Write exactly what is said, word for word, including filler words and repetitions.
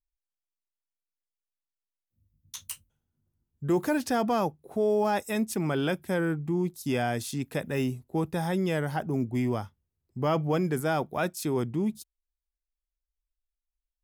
Dokar ta ba kowa ‘yancin mallakar dukiya shi kaɗai ko ta hanyar haɗin gwiwa. Babu wanda za a ƙwace wa dukiya.